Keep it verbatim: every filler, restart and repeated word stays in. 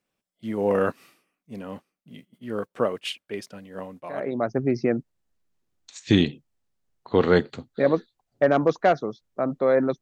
your, you know, your approach based on your own body. Y más eficiente. Sí, correcto. Digamos, en ambos casos, tanto en los